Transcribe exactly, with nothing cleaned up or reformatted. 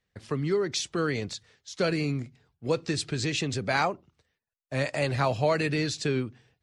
From your experience studying what this position's about and how hard it is to